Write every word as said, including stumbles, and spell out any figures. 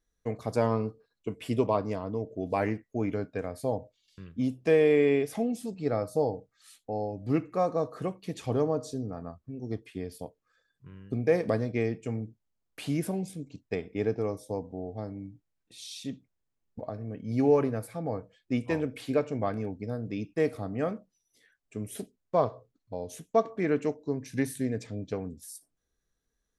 좀 가장 좀 비도 많이 안 오고 맑고 이럴 때라서 음. 이때 성수기라서 어, 물가가 그렇게 저렴하지는 않아, 한국에 비해서. 음. 근데 만약에 좀 비성수기 때 예를 들어서 뭐 한 십, 뭐 아니면 이월이나 삼월, 근데 이때는 어. 좀 비가 좀 많이 오긴 하는데 이때 가면 좀 숙박 어, 숙박비를 조금 줄일 수 있는 장점은 있어.